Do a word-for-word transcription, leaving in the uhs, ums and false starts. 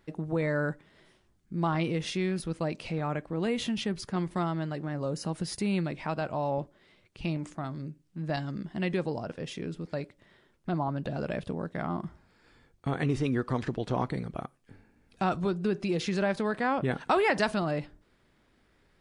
like where my issues with like chaotic relationships come from and like my low self-esteem, like how that all came from them. And I do have a lot of issues with like my mom and dad that I have to work out. Uh, anything you're comfortable talking about? Uh, with, with the issues that I have to work out? Yeah. Oh yeah, definitely.